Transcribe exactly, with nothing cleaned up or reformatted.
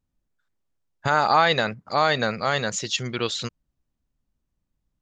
Ha aynen aynen aynen seçim bürosunda.